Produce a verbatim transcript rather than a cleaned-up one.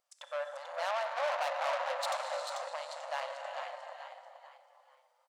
Now I know my politics to place tonight.